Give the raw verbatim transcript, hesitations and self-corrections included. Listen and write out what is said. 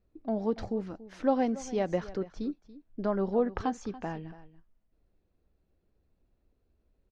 On retrouve Florencia Bertotti dans le rôle principal.